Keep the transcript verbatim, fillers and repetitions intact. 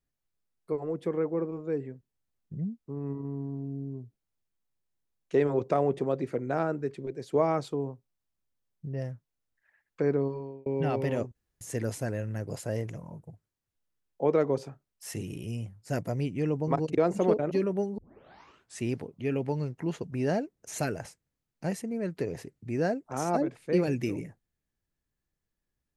con muchos recuerdos de ellos. ¿Mm? Mm, que a mí me gustaba mucho Mati Fernández, Chupete Suazo, Ya. pero No, pero se lo sale una cosa de loco. otra cosa. Sí, o sea, para mí yo lo Más pongo, que Iván incluso, yo Zamorano, lo pongo, sí, po, yo lo pongo incluso Vidal, Salas. A ese nivel te voy a decir. Vidal, ah, Sal y perfecto. Valdivia.